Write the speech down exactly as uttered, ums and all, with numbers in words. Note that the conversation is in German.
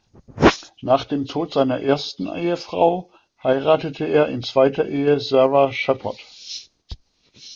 Nach dem Tod seiner ersten Ehefrau heiratete er in zweiter Ehe Sarah Shepherd.